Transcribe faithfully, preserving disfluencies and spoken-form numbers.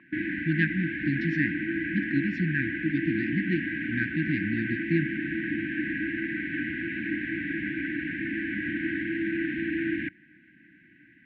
Chuyên gia khoa học từng chia sẻ, bất cứ vaccine nào cũng có tỷ lệ nhất định mà cơ thể người được tiêm